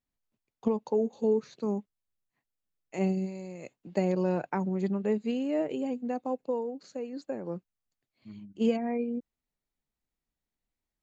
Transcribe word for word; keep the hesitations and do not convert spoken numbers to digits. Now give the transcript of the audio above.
colocou o rosto é, dela aonde não devia e ainda apalpou os seios dela. Uhum. E aí